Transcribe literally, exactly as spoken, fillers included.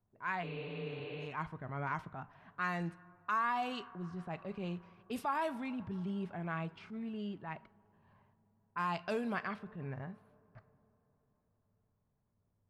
I, Africa, remember Africa. And I was just like, okay, if I really believe and I truly like, I own my Africanness,